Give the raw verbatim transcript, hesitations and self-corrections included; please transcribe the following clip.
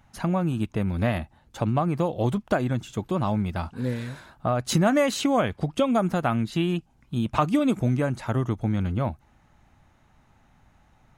상황이기 때문에 전망이 더 어둡다 이런 지적도 나옵니다. 네. 어, 지난해 시월 국정감사 당시 이 박 의원이 공개한 자료를 보면은요.